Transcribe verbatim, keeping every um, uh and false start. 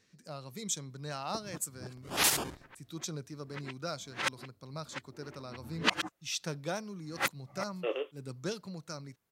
הערבים שהם בני הארץ, וציטוט של נתיב הבן יהודה, שהייתה לוחמת פלמ"ח, שהיא כותבת על הערבים, השתגענו להיות כמותם, לדבר כמותם,